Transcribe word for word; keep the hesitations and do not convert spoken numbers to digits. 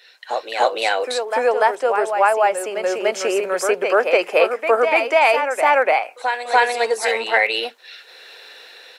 Help me out. Help me out. Through the, Through the Leftovers Y Y C movement, movement she even received a birthday cake for her big day, Saturday. Saturday. Planning, Planning like a Zoom party. party.